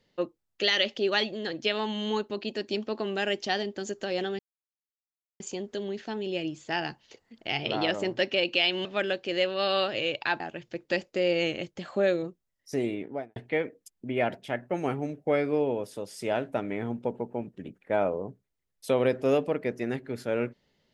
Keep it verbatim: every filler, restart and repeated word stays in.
O, claro, es que igual no, llevo muy poquito tiempo con VRChat, entonces todavía no me siento muy familiarizada. Eh, yo Claro. siento que, que hay mucho por lo que debo eh, hablar respecto a este, este juego. Sí, bueno, es que VRChat como es un juego social también es un poco complicado, sobre todo porque tienes que usar el